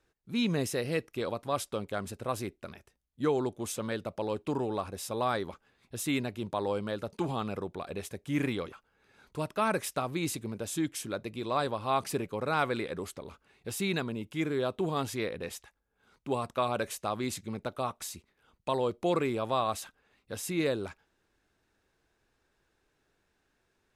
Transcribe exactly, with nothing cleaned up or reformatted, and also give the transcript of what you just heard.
Viimeiseen hetkeen ovat vastoinkäymiset rasittaneet. Joulukuussa meiltä paloi Turunlahdessa laiva, ja siinäkin paloi meiltä tuhannen rupla edestä kirjoja. tuhatkahdeksansataaviisikymmentä syksyllä teki laiva haaksirikon Rääveli-edustalla, ja siinä meni kirjoja tuhansien edestä. tuhatkahdeksansataaviisikymmentäkaksi paloi Pori ja Vaasa, ja siellä